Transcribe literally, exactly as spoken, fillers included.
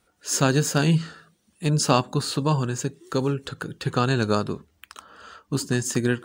साजिद साईं, इन सांप को सुबह होने से कबल ठिकाने लगा दो। उसने सिगरेट